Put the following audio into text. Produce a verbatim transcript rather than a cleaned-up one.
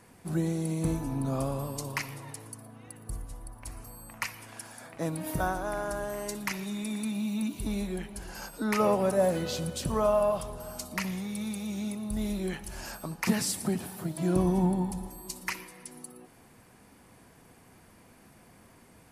ring off and find me here, Lord, as you draw me near. I'm desperate for you.